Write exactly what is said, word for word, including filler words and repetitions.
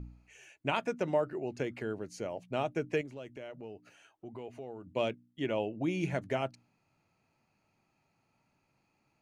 Not that the market will take care of itself, not that things like that will will go forward, but, you know, we have got